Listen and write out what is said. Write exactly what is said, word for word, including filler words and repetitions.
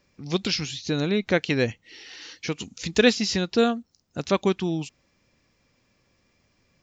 вътрешностите, нали, как и да е. Защото в интерес на истината, а това, което